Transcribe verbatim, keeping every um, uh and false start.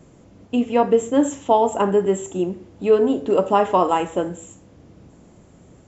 If your business falls under this scheme you will need to apply for a licence